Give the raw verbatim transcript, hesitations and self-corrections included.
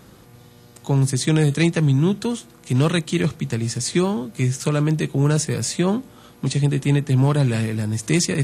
con sesiones de treinta minutos, que no requiere hospitalización, que solamente con una sedación. Mucha gente tiene temor a la, a la anestesia.